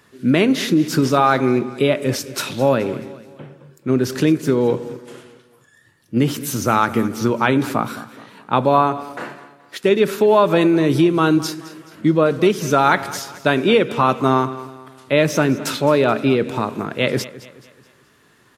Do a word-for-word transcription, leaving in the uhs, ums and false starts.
Menschen zu sagen, er ist treu. Nun, das klingt so nichtssagend, so einfach. Aber stell dir vor, wenn jemand über dich sagt, dein Ehepartner, er ist ein treuer Ehepartner. Er ist